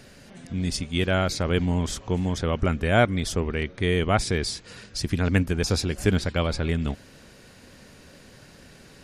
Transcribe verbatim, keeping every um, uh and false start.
Ni siquiera sabemos cómo se va a plantear ni sobre qué bases, si finalmente de esas elecciones acaba saliendo